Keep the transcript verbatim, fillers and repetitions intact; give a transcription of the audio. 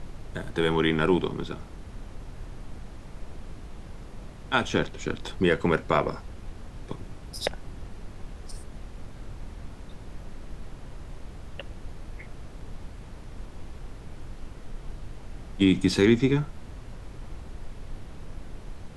Eh, deve morire Naruto, mi sa. Ah, certo, certo. Mica come il Papa. Chi, chi sacrifica?